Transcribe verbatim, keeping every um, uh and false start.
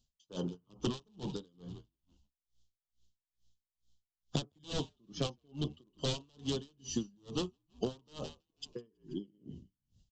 Hatırladın mı o dönemi? Ha, playoff'tur, şampiyonluktur, puanlar yarıya düşürülüyordu. Orada işte